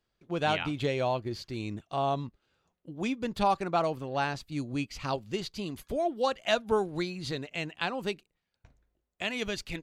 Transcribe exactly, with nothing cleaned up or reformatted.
without yeah. D J Augustine. Um, we've been talking about over the last few weeks how this team, for whatever reason, and I don't think any of us can